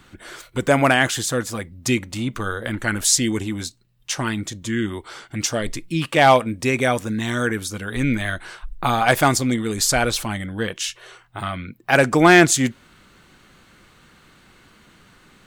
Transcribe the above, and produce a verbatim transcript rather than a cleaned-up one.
But then when I actually started to like dig deeper and kind of see what he was trying to do and tried to eke out and dig out the narratives that are in there, uh, I found something really satisfying and rich. Um, at a glance, you